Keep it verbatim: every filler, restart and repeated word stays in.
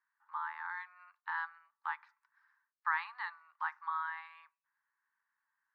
my own, um, like, brain and, like, my